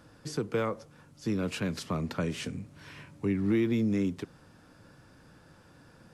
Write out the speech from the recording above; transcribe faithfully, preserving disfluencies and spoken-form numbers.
It's about xenotransplantation. We really need to